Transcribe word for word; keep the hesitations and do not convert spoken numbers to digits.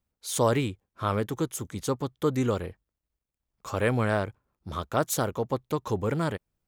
Sorry हांवें तुका चुकीचो पत्तो दिलो रे. खरें म्हळ्यार म्हाकाच सारको पत्तो खबर ना रे.